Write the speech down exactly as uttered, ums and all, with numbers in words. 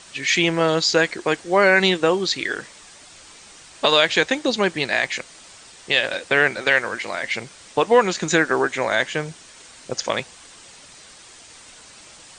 Tsushima, Sekiro, like, why are any of those here? Although, actually, I think those might be in action. Yeah, they're in, they're in original action. Bloodborne is considered original action. That's funny.